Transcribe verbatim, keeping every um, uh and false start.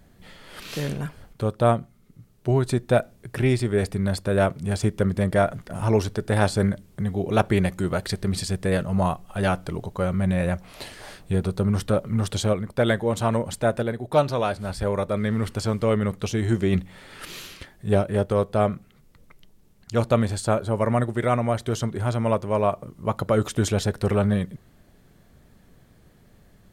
Kyllä. Tota, puhuit sitten kriisiviestinnästä ja, ja sitten mitenkä halusitte tehdä sen niin kuin läpinäkyväksi, että missä se teidän oma ajattelu koko ajan menee. Ja, ja tota, minusta, minusta se on, niin kuin tälleen kun on saanut sitä tälleen, niin kuin kansalaisena seurata, niin minusta se on toiminut tosi hyvin. Ja, ja tuota, johtamisessa se on varmaan niin kuin viranomaistyössä, mutta ihan samalla tavalla vaikkapa yksityisellä sektorilla, niin